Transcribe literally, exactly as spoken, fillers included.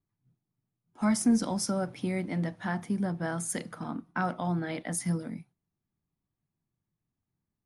Parsons also appeared in the Patti LaBelle sitcom "Out All Night" as Hillary.